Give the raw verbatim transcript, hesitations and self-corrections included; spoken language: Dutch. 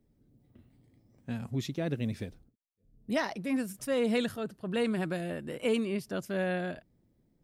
Uh, hoe zit jij erin, Yvette? Ja, ik denk dat we twee hele grote problemen hebben. De een is dat we